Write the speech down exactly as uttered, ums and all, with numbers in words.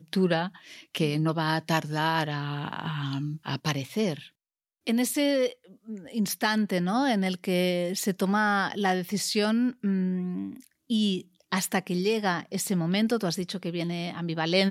ruptura que no va a tardar a, a, a aparecer. En ese instante, ¿no?, en el que se toma la decisión mmm, y hasta que llega ese momento, tú has dicho que viene ambivalencia,